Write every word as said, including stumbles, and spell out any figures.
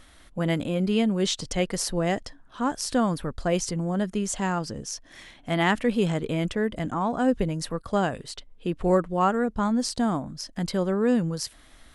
When an Indian wished to take a sweat, hot stones were placed in one of these houses, and after he had entered and all openings were closed, he poured water upon the stones until the room was